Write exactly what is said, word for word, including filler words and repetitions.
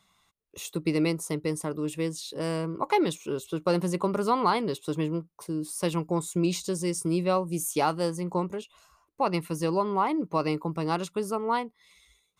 Estupidamente, sem pensar duas vezes, hã, ok, mas as pessoas podem fazer compras online, as pessoas mesmo que sejam consumistas a esse nível, viciadas em compras, podem fazê-lo online, podem acompanhar as coisas online.